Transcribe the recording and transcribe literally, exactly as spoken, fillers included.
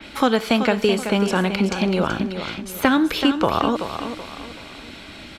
to think of these things on a continuum. Some people